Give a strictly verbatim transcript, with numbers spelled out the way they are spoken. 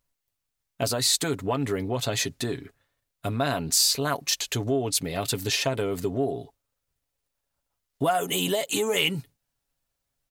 As I stood wondering what I should do, a man slouched towards me out of the shadow of the wall. "Won't he let you in?"